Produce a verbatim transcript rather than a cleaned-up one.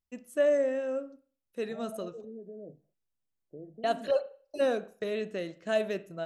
It's a peri Aa, masalı. evet evet. Fairy Tail mi? Yapacak bir şey yok. Fairy Tail kaybettin.